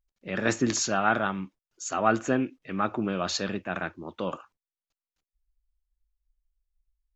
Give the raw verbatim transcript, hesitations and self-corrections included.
Errezil sagarra zabaltzen emakume baserritarrak motor.